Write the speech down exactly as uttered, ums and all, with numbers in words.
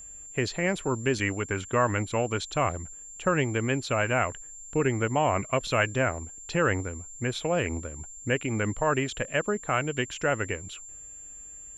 His hands were busy with his garments all this time, turning them inside out, putting them on upside down, tearing them, mislaying them, making them parties to every kind of extravagance.